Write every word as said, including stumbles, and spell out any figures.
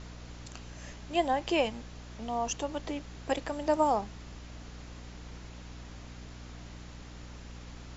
Не, ну окей, но что бы ты порекомендовала?